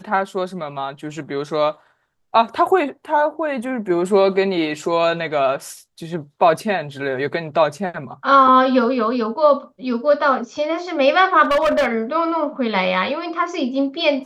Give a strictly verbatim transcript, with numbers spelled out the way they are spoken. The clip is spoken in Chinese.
他说什么吗？就是比如说，啊，他会他会就是比如说跟你说那个就是抱歉之类的，有跟你道歉吗？啊、有有有过有过道歉，但是没办法把我的耳朵弄回来呀，因为它是已经变